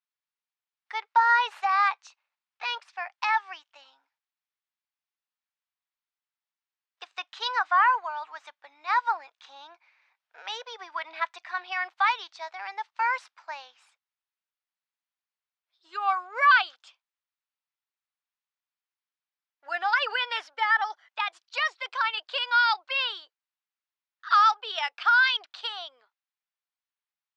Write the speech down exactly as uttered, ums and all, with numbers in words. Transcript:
Goodbye, Zatch. Thanks for everything. If the king of our world was a benevolent king, maybe we wouldn't have to come here and fight each other in the first place. You're right! When I win this battle, that's just the kind of king I'll be! I'll be a kind king!